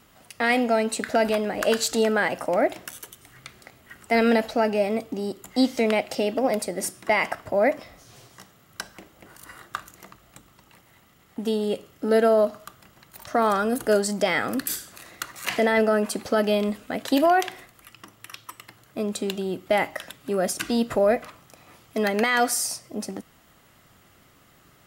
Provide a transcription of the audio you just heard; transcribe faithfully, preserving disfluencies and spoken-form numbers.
I'm going to plug in my H D M I cord. Then I'm going to plug in the Ethernet cable into this back port. The little prong goes down. Then I'm going to plug in my keyboard into the back U S B port and my mouse into the